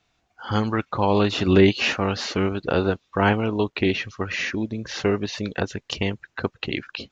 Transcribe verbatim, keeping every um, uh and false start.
Humber College Lakeshore served as a primary location for shooting, servicing as a Camp Cupcake.